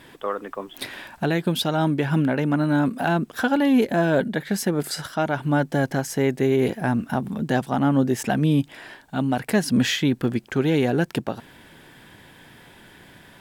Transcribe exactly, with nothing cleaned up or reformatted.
تورنه کوم علیکم سلام به هم نړۍ مننه خغلی ډاکټر صاحب افتخار احمد تاسو د افغانانو د اسلامي مرکز مشري په وکټوريا ایالت کې په